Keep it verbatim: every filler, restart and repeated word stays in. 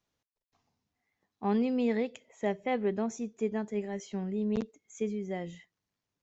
En numérique, sa faible densité d'intégration limite ces usages.